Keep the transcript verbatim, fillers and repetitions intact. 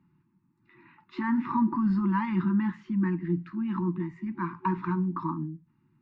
Gianfranco Zola est remercié malgré tout et remplacé par Avram Grant.